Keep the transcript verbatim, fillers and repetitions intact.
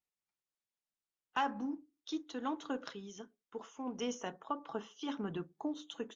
Abou quitte l'entreprise pour fonder sa propre firme de construction.